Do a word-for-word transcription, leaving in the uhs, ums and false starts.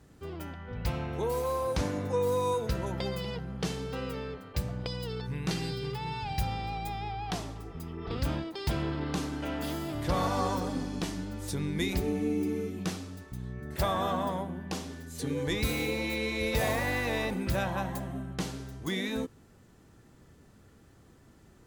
Whoa, whoa, whoa. Mm-hmm. Come to me, come to me, and I will